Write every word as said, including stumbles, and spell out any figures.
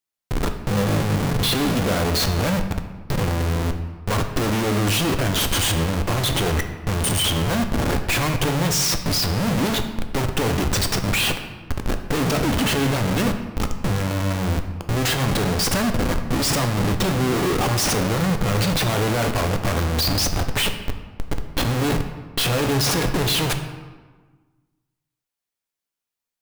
e, şey idaresinde e, bakteriyoloji enstitüsünün Pasteur enstitüsünde Chantones isimli bir doktor getirtirmiş. Ve tabii ki şeyden de e, bu Chantones'ten İstanbul'daki bu hastalığın karşı çareler aranması istenmiş. Şimdi çare destek eşref